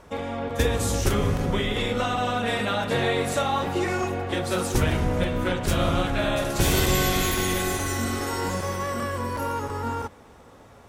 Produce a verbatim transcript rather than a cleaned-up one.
This truth we learn in our days of youth gives us strength in fraternity.